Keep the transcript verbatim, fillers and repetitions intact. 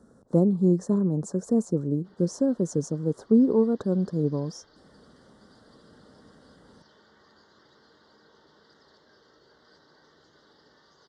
Then he examined successively the surfaces of the three overturned tables.